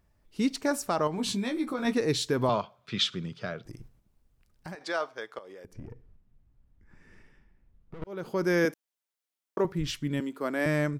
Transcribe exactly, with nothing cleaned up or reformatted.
هیچ کس فراموش نمی‌کنه که اشتباه پیش بینی کردی. عجب حکایتیه. به قول خودت رو پیش بینی میکنه